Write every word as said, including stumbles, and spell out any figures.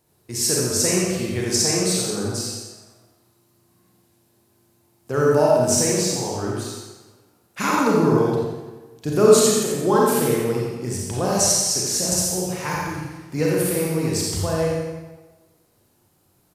They sit in the same pew, hear the same sermons. They're involved in the same small groups. How in the world do those two fit? One family is blessed, successful, happy. The other family is plagued.